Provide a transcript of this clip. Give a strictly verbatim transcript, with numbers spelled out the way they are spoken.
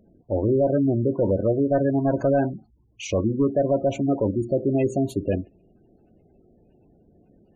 Hogeigarren mendeko berrogeigarren hamarkadan, Sobietar Batasuna konkistatu nahi izan zuten.